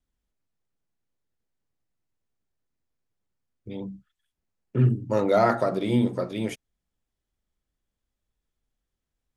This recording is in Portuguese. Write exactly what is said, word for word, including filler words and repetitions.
Sim. Mangá, quadrinho, quadrinho.